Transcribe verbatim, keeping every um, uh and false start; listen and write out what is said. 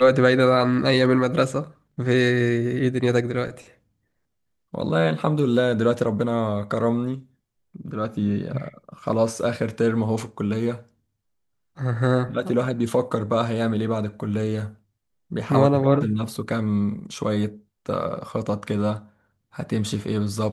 دلوقتي بعيدا عن أيام المدرسة، في إيه دنيتك دلوقتي؟ والله الحمد لله دلوقتي ربنا كرمني. دلوقتي آه، خلاص آخر ترم اهو في الكلية. أها. دلوقتي الواحد بيفكر بقى هيعمل ايه بعد الكلية. بيحاول وأنا يحط برضه لنفسه كام شوية آه، خطط كده. هتمشي في ايه بالظبط؟